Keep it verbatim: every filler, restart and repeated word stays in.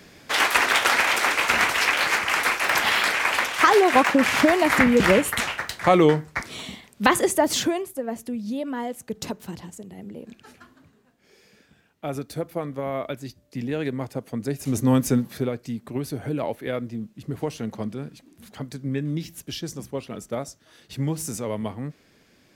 Hallo Rocco, schön, dass du hier bist. Hallo. Was ist das Schönste, was du jemals getöpfert hast in deinem Leben? Also Töpfern war, als ich die Lehre gemacht habe, von sechzehn bis neunzehn, vielleicht die größte Hölle auf Erden, die ich mir vorstellen konnte. Ich konnte mir nichts Beschissenes vorstellen als das. Ich musste es aber machen.